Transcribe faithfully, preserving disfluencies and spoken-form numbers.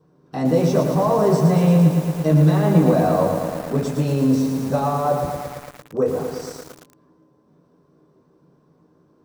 And they shall call his name Emmanuel, which means God with us.